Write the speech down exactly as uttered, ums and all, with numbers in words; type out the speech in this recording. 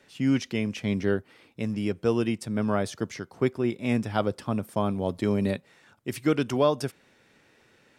Huge game changer in the ability to memorize scripture quickly and to have a ton of fun while doing it. If you go to Dwell,